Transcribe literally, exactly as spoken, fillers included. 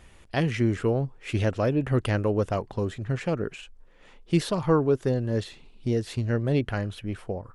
As usual, she had lighted her candle without closing her shutters. He saw her within as he had seen her many times before.